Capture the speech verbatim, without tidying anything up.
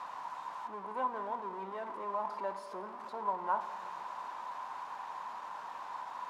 Le gouvernement de William Ewart Gladstone tombe en mars.